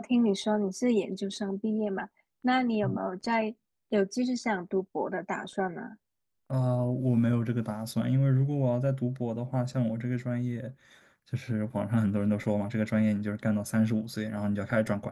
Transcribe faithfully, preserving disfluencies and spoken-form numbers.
听你说你是研究生毕业嘛，那你有没有在有继续想读博的打算呢？啊，我没有这个打算，因为如果我要再读博的话，像我这个专业，就是网上很多人都说嘛，这个专业你就是干到三十五岁，然后你就要开始赚管